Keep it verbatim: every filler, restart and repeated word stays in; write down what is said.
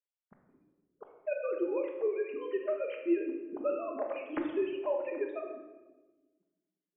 Er sollte ursprünglich nur Gitarre spielen, übernahm aber schließlich auch den Gesang.